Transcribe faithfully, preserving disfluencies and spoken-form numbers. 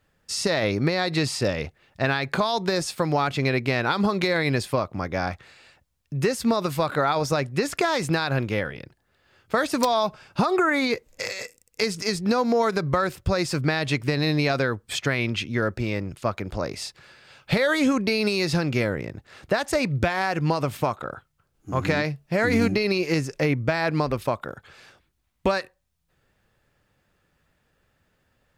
say, may I just say, and I called this from watching it again. I'm Hungarian as fuck, my guy. This motherfucker, I was like, this guy's not Hungarian. First of all, Hungary is is no more the birthplace of magic than any other strange European fucking place. Harry Houdini is Hungarian. That's a bad motherfucker. Okay? Mm-hmm. Harry mm-hmm. Houdini is a bad motherfucker. But